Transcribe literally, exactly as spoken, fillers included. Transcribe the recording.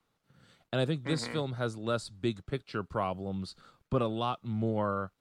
And I think this mm-hmm. film has less big picture problems, but a lot more